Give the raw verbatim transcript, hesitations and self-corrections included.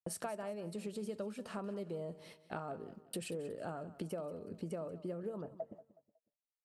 skydiving， 就是这些都是他们那边啊、呃，就是啊、呃、比较比较比较热门的。